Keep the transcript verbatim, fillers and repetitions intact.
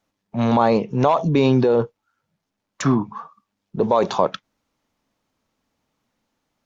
My not being there, too, the boy thought.